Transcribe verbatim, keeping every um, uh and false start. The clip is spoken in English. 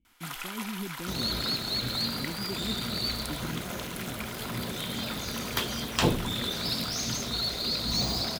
Why he had done that?